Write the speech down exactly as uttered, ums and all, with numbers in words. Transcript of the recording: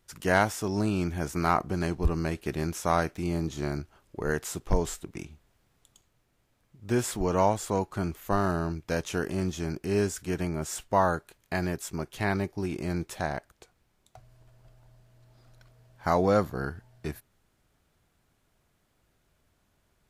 gasoline has not been able to make it inside the engine where it's supposed to be. This would also confirm that your engine is getting a spark and it's mechanically intact. However, if